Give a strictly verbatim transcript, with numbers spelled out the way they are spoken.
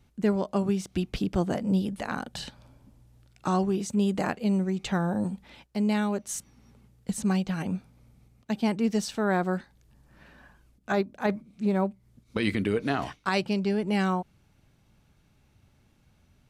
there will always be people that need that, always need that in return. And now it's it's my time. I can't do this forever. I, I, you know. But you can do it now. I can do it now.